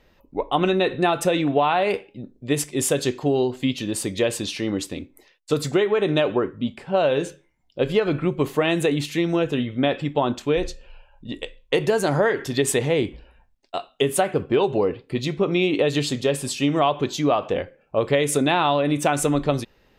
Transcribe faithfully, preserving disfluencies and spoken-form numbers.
I'm going to now tell you why this is such a cool feature, this suggested streamers thing. So it's a great way to network, because if you have a group of friends that you stream with, or you've met people on Twitch, it doesn't hurt to just say, hey, uh, it's like a billboard. Could you put me as your suggested streamer? I'll put you out there. Okay, so now anytime someone comes,